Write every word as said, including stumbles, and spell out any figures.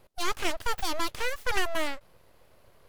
也坦克给了康弗了吗？